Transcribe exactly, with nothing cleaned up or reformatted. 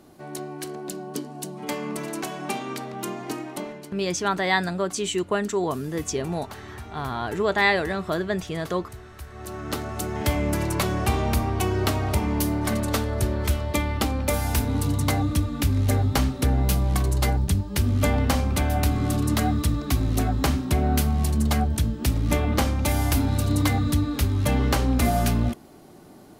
那么也希望大家能够继续关注我们的节目，呃，如果大家有任何的问题呢，都。